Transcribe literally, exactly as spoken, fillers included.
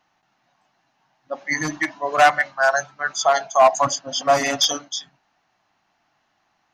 The PhD program in Management Science offers specializations in